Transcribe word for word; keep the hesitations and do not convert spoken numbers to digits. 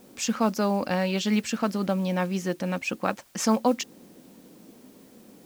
przychodzą, jeżeli przychodzą do mnie na wizytę na przykład, są oczy